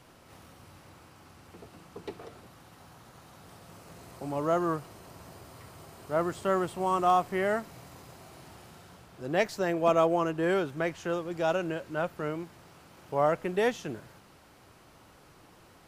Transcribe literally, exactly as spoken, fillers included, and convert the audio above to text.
Pull my rubber, rubber service wand off here. The next thing what I want to do is make sure that we got enough room for our conditioner.